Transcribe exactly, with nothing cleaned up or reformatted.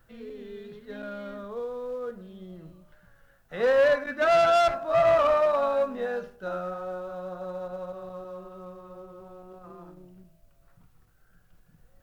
Egda po miastach